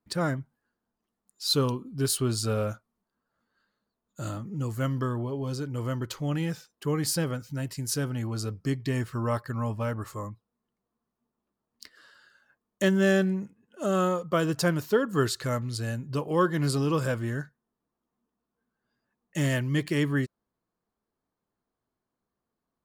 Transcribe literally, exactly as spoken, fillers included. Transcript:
time. So this was uh, uh, November, what was it? November twentieth, twenty-seventh, nineteen seventy was a big day for rock and roll vibraphone. And then uh, by the time the third verse comes in, the organ is a little heavier. And Mick Avery